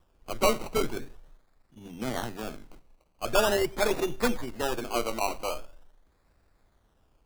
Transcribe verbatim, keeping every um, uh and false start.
I'm going to do this. No, I don't. I don't want any punishing princes lording over my birth.